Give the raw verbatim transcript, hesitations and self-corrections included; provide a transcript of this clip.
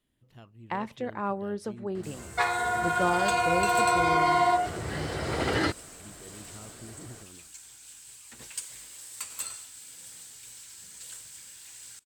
After hours of waiting, the guard bade the boy.